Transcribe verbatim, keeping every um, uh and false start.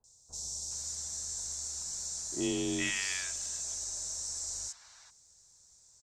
is